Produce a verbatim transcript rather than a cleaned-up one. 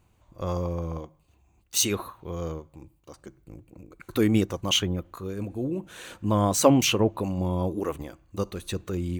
э, всех, э, так сказать, кто имеет отношение к эм гэ у на самом широком э, уровне. Да, то есть это и